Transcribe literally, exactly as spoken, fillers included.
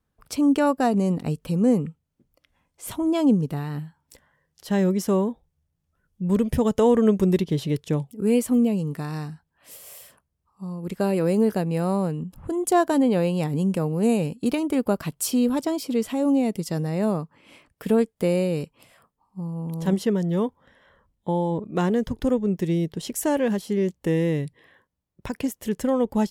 챙겨가는 아이템은 성냥입니다. 자, 여기서 물음표가 떠오르는 분들이 계시겠죠. 왜 성냥인가? 어, 우리가 여행을 가면 혼자 가는 여행이 아닌 경우에 일행들과 같이 화장실을 사용해야 되잖아요. 그럴 때 어... 잠시만요. 어, 많은 톡토로 분들이 또 식사를 하실 때 팟캐스트를 틀어놓고